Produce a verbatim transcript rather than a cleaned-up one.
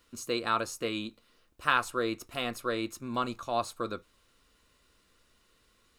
state, out of state, pass rates, pants rates, money costs for the